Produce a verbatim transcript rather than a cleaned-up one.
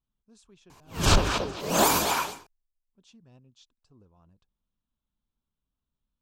This we should have, but she managed to live on it.